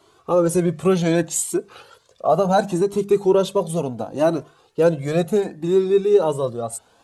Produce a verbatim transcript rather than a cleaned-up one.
Ama mesela bir proje yöneticisi, adam herkese tek tek uğraşmak zorunda. Yani yani yönetebilirliği azalıyor aslında.